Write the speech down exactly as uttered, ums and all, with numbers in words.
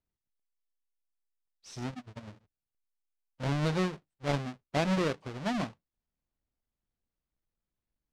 Sizin onları ben, ben de yaparım ama